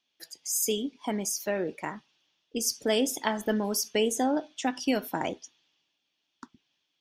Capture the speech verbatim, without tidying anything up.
C. hemisphaerica is placed as the most basal tracheophyte.